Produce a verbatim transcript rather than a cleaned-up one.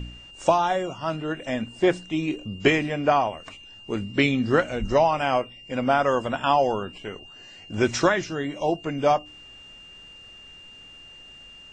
five hundred fifty billion dollars was being dr- drawn out in a matter of an hour or two. The Treasury opened up